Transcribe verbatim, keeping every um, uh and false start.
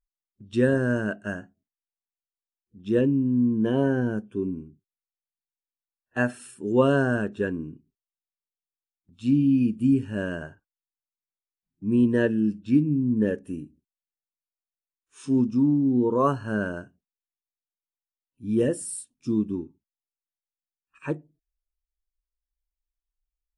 جاء جنات أفواجا جيدها من الجنة فجورها يسجد حج